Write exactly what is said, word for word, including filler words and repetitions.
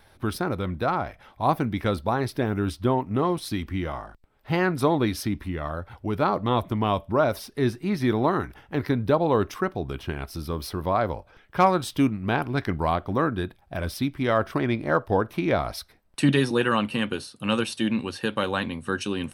percent of them die, often because bystanders don't know C P R. Hands-only C P R without mouth-to-mouth breaths is easy to learn and can double or triple the chances of survival. College student Matt Lickenbrock learned it at a C P R training airport kiosk. Two days later on campus, another student was hit by lightning virtually in